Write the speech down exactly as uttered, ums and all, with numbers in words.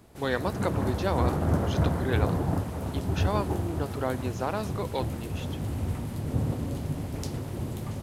Moja matka powiedziała, że to grylon i musiałam naturalnie zaraz go odnieść.